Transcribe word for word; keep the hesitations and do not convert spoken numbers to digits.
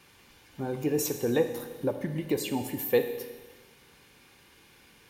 Malgré cette lettre, la publication fut faite.